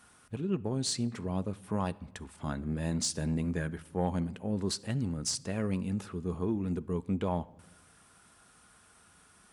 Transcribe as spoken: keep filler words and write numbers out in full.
The little boy seemed rather frightened to find a man standing there before him and all those animals staring in through the hole in the broken door.